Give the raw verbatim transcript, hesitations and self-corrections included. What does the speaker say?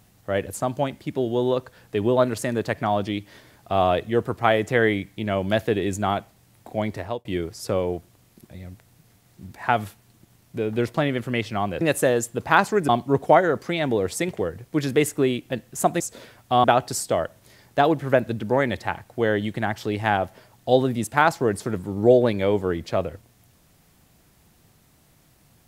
right? At some point, people will look, they will understand the technology. Uh, your proprietary, you know, method is not going to help you. So, you know, have the, there's plenty of information on this that says the passwords um, require a preamble or sync word, which is basically a, something um, about to start. That would prevent the De Bruijn attack, where you can actually have all of these passwords sort of rolling over each other.